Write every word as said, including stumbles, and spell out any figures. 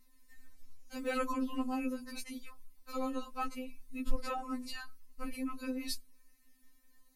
També recordo la mare d'en Castillo, que a l'hora del pati li portava menjar perquè no quedés